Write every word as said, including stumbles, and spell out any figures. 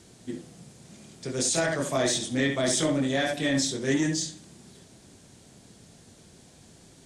to the sacrifices made by so many Afghan civilians.